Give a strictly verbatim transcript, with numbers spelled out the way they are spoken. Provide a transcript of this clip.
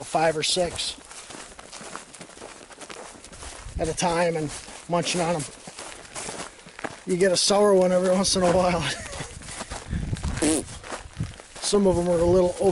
five or six at a time and munching on them. You get a sour one every once in a while. Some of them are a little